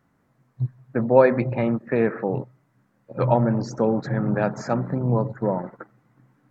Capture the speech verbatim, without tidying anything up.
The boy became fearful; the omens told him that something was wrong.